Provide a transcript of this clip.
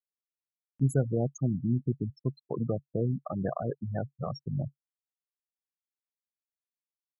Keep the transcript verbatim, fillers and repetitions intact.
Dieser Wehrturm diente dem Schutz vor Überfällen an der Alten Heerstraße noch.